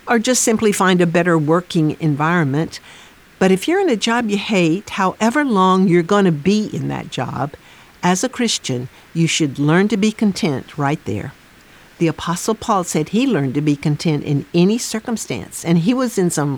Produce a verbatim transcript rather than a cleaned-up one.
or just simply find a better working environment. But if you're in a job you hate, however long you're going to be in that job, as a Christian, you should learn to be content right there. The Apostle Paul said he learned to be content in any circumstance, and he was in some